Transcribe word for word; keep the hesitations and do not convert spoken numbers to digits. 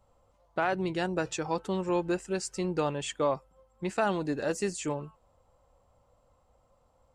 بعد میگن بچه هاتون رو بفرستین دانشگاه. میفرمودید عزیز جون؟